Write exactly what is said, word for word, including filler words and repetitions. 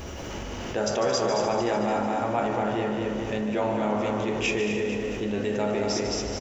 There are stories about Ali Ahmad, Ahmad Ibrahim, and Yong Melvin Yik Chye in the database.